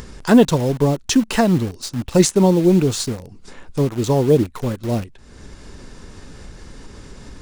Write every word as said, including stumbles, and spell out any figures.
Anatole brought two candles and placed them on the window sill, though it was already quite light.